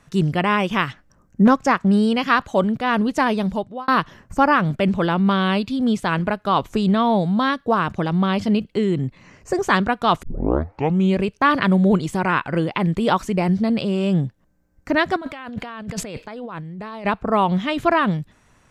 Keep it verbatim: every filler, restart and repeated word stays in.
กินก็ได้ค่ะนอกจากนี้นะคะผลการวิจัยยังพบว่าฝรั่งเป็นผลไม้ที่มีสารประกอบฟีนอลมากกว่าผลไม้ชนิดอื่นซึ่งสารประกอบก็มีฤทธิ์ต้านอนุมูลอิสระหรือแอนตี้ออกซิแดนต์นั่นเองคณะกรรมการการเกษตรไต้หวันได้รับรองให้ฝรั่ง